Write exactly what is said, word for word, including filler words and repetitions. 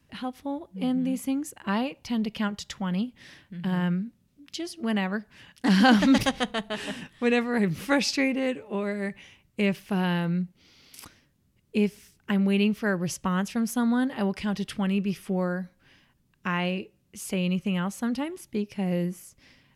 helpful mm-hmm. in these things. I tend to count to twenty, mm-hmm. um, just whenever, um, whenever I'm frustrated, or if, um, if I'm waiting for a response from someone, I will count to twenty before I say anything else sometimes, because